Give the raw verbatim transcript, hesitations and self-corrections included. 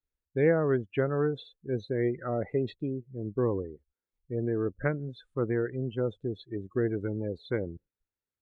They are as generous as they are hasty and burly, and their repentance for their injustice is greater than their sin.